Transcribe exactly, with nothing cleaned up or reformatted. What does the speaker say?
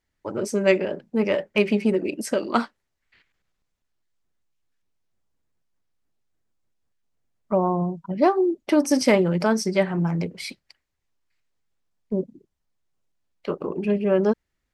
或者是那个那个 A P P 的名称吗？哦，好像就之前有一段时间还蛮流行的。嗯，就我就觉得那